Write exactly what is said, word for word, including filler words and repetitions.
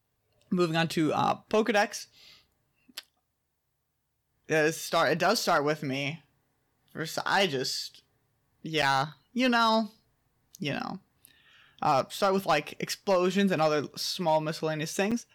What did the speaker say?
Moving on to uh, Pokedex. It, start, it does start with me. First, I just... Yeah, you know. You know. Uh, start with, like, explosions and other small miscellaneous things.